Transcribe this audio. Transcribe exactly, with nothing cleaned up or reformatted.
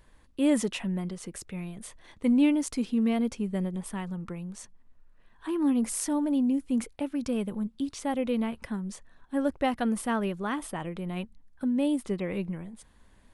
is a tremendous experience, the nearness to humanity that an asylum brings. I am learning so many new things every day that when each Saturday night comes, I look back on the Sally of last Saturday night, amazed at her ignorance.